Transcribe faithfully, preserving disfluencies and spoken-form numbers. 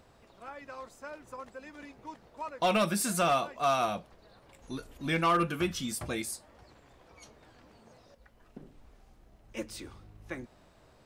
Oh no, this is uh uh Leonardo da Vinci's place. Ezio, thank